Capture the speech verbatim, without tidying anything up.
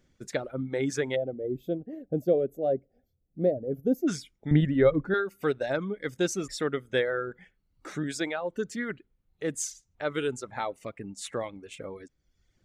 It's got amazing animation. And so it's like, man, if this is mediocre for them, if this is sort of their cruising altitude, it's evidence of how fucking strong the show is.